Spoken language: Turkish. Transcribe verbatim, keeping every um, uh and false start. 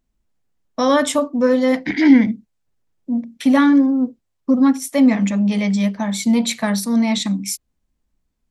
Valla çok böyle plan kurmak istemiyorum çok geleceğe karşı. Ne çıkarsa onu yaşamak istiyorum.